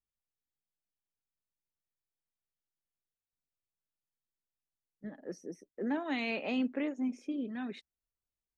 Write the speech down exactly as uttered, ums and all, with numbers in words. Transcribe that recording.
Não, se- se- não, é, é a empresa em si, não, isto.